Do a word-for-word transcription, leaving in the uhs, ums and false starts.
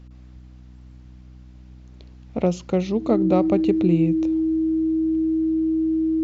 расскажу когда потеплеет